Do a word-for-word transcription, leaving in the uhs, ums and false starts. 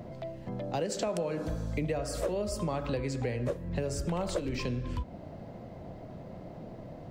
Arista Vault, India's first smart luggage brand, has a smart solution